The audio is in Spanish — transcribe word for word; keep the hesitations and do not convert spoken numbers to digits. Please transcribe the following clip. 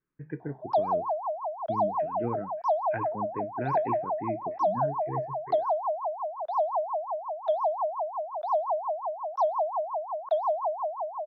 Siente preocupados, y muchos lloran al contemplar el fatídico final que les espera.